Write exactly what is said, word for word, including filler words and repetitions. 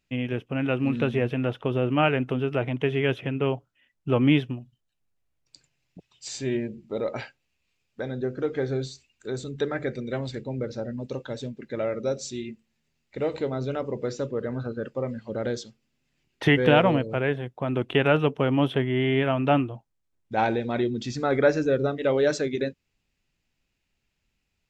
y les ponen las multas y Mm, hacen las cosas mal, entonces la gente sigue haciendo lo mismo. sí, pero ah, bueno, yo creo que eso es, es un tema que tendríamos que conversar en otra ocasión, porque la verdad sí, creo que más de una propuesta podríamos hacer para mejorar eso. Sí, claro, me Pero parece. Cuando quieras lo podemos seguir ahondando. dale, Mario, muchísimas gracias, de verdad. Mira, voy a seguir en